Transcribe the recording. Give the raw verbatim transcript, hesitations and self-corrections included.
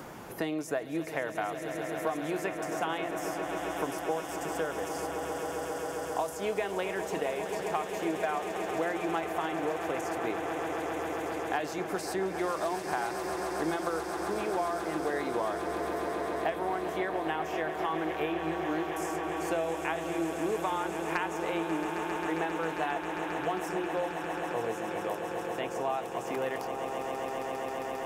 things that you care about, from music to science, from sports to service. I'll see you again later today to talk to you about where you might find your place to be. As you pursue your own path, remember who you are and where you are. Everyone here will now share common A U roots, so as you move on past A U, remember that once an eagle, always an eagle. Thanks a lot. I'll see you later.